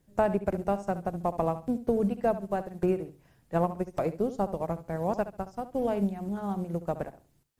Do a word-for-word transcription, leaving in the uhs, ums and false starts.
tadi perintasan tanpa palang pintu di Kabupaten Kediri. Dalam peristiwa itu, satu orang tewas serta satu lainnya mengalami luka berat.